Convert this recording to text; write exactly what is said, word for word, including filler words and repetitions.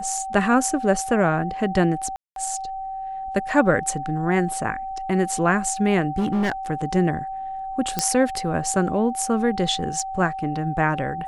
The house of l'Estorade had done its best. The cupboards had been ransacked, and its last man beaten up for the dinner, which was served to us on old silver dishes blackened and battered.